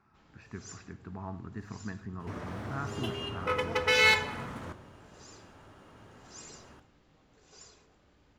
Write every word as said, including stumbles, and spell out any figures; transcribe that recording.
stuk voor stuk te behandelen. Dit fragment ging dan over de